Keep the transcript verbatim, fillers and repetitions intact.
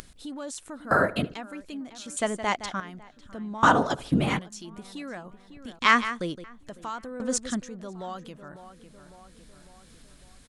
He was for her, in everything that she said at that time, the model of humanity, the hero, the athlete, the father of his country, the lawgiver.